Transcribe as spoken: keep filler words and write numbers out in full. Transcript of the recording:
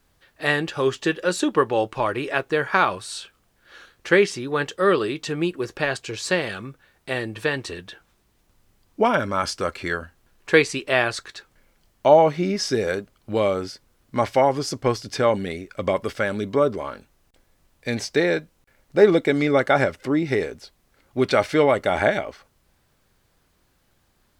and hosted a Super Bowl party at their house. Tracy went early to meet with Pastor Sam and vented. "Why am I stuck here?" Tracy asked. All he said was, "My father's supposed to tell me about the family bloodline. Instead, they look at me like I have three heads, which I feel like I have."